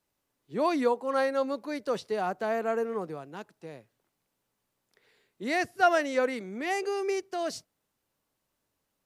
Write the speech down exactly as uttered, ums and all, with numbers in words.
良い行いの報いとして与えられるのではなくて、イエス様により恵みとして